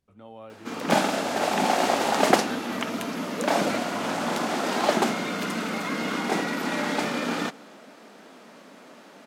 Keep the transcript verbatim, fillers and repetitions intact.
No idea.